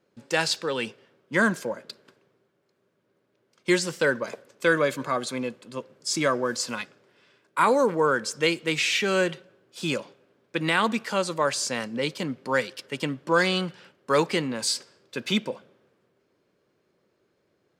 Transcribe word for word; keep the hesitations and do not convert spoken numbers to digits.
desperately yearn for it. Here's the third way. Third way from Proverbs we need to see our words tonight. Our words, they, they should heal. But now because of our sin, they can break. They can bring brokenness to people.